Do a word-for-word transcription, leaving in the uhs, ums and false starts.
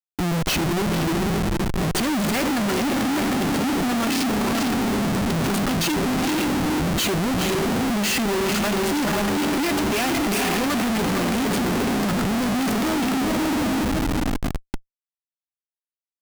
Хотел взять на моих на машину. Вскочил. Чего? Машина не хватила. Лет пять посидела бы на дворе.